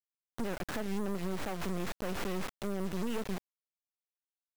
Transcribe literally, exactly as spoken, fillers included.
They're accrediting themselves in these places, and we as